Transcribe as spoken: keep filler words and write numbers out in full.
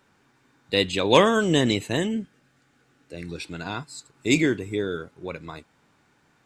"Did you learn anything?" the Englishman asked, eager to hear what it might.